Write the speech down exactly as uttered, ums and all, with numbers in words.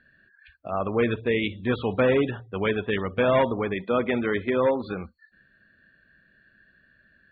Uh, the way that they disobeyed, the way that they rebelled, the way they dug in their heels and